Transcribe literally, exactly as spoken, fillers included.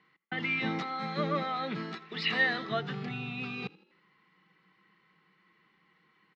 اليوم وشحال غادتني